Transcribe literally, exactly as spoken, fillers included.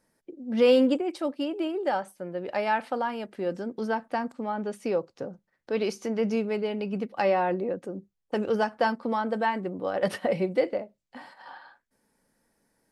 Rengi de çok iyi değildi aslında. Bir ayar falan yapıyordun. Uzaktan kumandası yoktu. Böyle üstünde düğmelerini gidip ayarlıyordun. Tabii uzaktan kumanda bendim bu arada evde de.